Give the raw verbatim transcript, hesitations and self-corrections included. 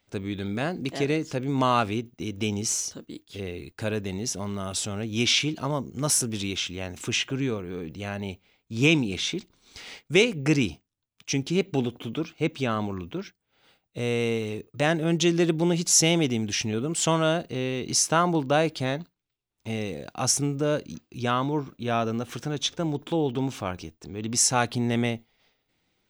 büyüdüm ben. Bir kere Evet. tabii mavi, e, deniz, Tabii ki. e, Karadeniz, ondan sonra yeşil ama nasıl bir yeşil yani fışkırıyor yani yemyeşil ve gri. Çünkü hep bulutludur, hep yağmurludur. E, ben önceleri bunu hiç sevmediğimi düşünüyordum. Sonra e, İstanbul'dayken e, aslında yağmur yağdığında, fırtına çıktığında mutlu olduğumu fark ettim. Böyle bir sakinleme